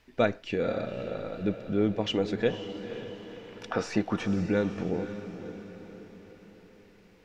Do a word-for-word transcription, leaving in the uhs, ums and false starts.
pack euh, de, de parchemins secrets. Parce qu'il coûte une blinde pour,